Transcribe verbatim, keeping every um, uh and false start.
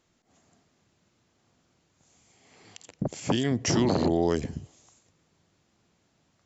фильм чужой